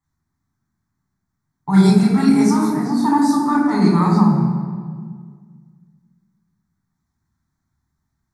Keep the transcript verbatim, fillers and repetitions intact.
Oye, qué peli- eso, eso suena súper peligroso.